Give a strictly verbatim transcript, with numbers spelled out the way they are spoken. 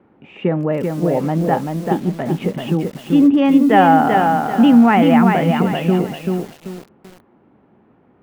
选为我们的第一本选书。今天的另外两本选书